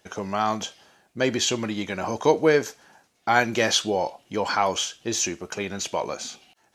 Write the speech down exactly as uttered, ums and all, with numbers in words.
come round, maybe somebody you're going to hook up with, and guess what? Your house is super clean and spotless.